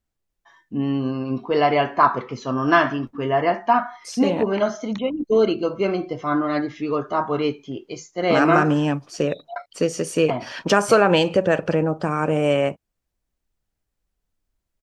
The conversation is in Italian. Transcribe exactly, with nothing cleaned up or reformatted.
in quella realtà perché sono nati in quella realtà, sì. né come i nostri genitori che ovviamente fanno una difficoltà poretti estrema. Mamma mia, sì, sì, sì, sì. Eh, già eh. solamente per prenotare